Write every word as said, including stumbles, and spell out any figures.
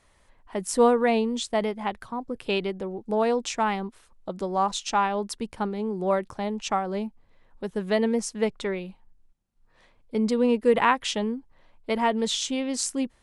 had so arranged that it had complicated the loyal triumph of the lost child's becoming Lord Clancharlie with a venomous victory. In doing a good action, it had mischievously